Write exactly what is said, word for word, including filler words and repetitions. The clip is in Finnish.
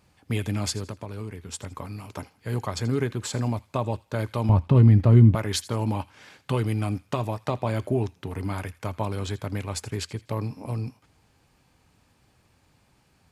mietin asioita paljon yritysten kannalta. Ja jokaisen yrityksen omat tavoitteet, oma toimintaympäristö, oma toiminnan tava, tapa ja kulttuuri määrittää paljon sitä, millaiset riskit on, on